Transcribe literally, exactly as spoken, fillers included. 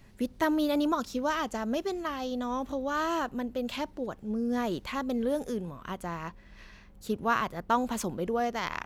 วิตามินอันนี้หมอคิดว่าอาจจะไม่เป็นไรเนาะเพราะว่ามันเป็นแค่ปวดเมื่อยถ้าเป็นเรื่องอื่นหมออาจจะคิดว่าอาจจะต้องผสมไปด้วยแต่